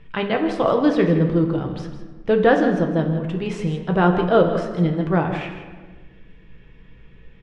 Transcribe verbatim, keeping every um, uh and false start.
I never saw a lizard in the blue gums, though dozens of them were to be seen about the oaks and in the brush.